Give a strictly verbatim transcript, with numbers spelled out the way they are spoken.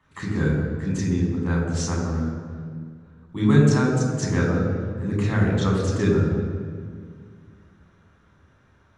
Kiko continued without the samurai. We went out together in the carriage after dinner.